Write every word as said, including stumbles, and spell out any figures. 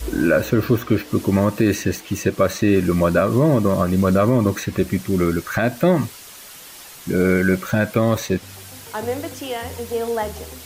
La seule chose que je peux commenter, c'est ce qui s'est passé le mois d'avant, dans les mois d'avant, donc c'était plutôt le, le printemps. Le, le printemps, c'est... I'm in Batia is a legend.